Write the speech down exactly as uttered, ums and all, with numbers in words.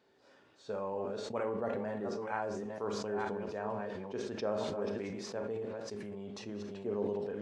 So what I would recommend is as the first layer is going down, just adjust with baby stepping if you need to to give it a little bit